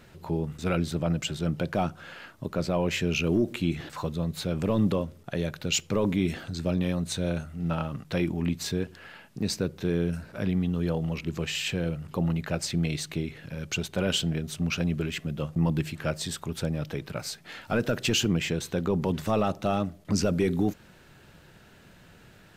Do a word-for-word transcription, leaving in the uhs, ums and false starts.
zrealizowany przez M P K. Okazało się, że łuki wchodzące w rondo, a jak też progi zwalniające na tej ulicy niestety eliminują możliwość komunikacji miejskiej przez Tereszyn, więc zmuszeni byliśmy do modyfikacji, skrócenia tej trasy. Ale tak cieszymy się z tego, bo dwa lata zabiegów